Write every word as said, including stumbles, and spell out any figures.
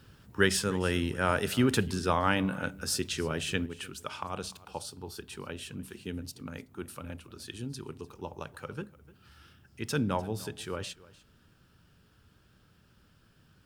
recently, uh, if you were to design a, a situation which was the hardest possible situation for humans to make good financial decisions, it would look a lot like COVID. It's a novel situation.